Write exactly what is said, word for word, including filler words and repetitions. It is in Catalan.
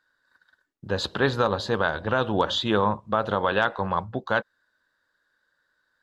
Després de la seva graduació va treballar com a advocat.